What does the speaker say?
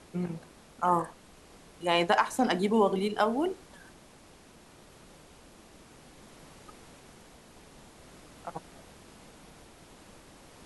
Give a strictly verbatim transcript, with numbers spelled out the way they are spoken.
إمم، آه، يعني ده أحسن أجيبه وأغليه الأول؟ آه.